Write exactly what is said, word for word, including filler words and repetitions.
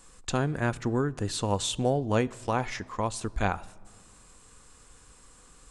Time afterward, they saw a small light flash across their path.